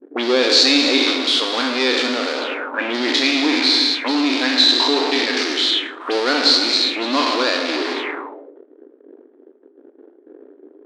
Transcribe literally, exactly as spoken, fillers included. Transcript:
We wear the same aprons from one year to another, and we retain wigs, only thanks to court dignitaries, for Ramesses will not wear any wig.